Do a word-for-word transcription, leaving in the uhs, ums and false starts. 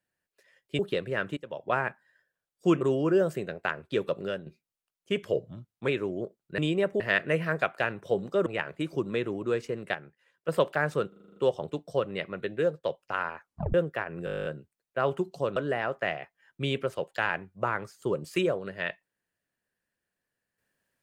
ที่ผู้เขียนพยายามที่จะบอกว่าคุณรู้เรื่องสิ่งต่างๆเกี่ยวกับเงินที่ผมไม่รู้ในนี้เนี่ยผู้หาในทางกลับกันผมก็รู้อย่างที่คุณไม่รู้ด้วยเช่นกันประสบการณ์ส่วนตัวของทุกคนเนี่ยมันเป็นเรื่องตบตาเรื่องการเงินเราทุกคนก็แล้วแต่มีประสบการณ์บางส่วนเสี้ยวนะฮะ